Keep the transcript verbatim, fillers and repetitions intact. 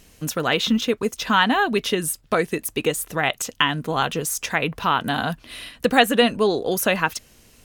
relationship with China, which is both its biggest threat and largest trade partner. The president will also have to